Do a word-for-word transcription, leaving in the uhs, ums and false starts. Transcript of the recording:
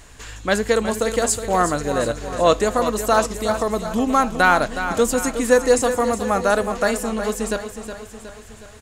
Mas eu quero mostrar aqui as formas, galera. Ó, tem a forma do Sasuke, tem a forma do Madara. Então se você quiser ter essa forma do Madara, eu vou estar ensinando vocês a...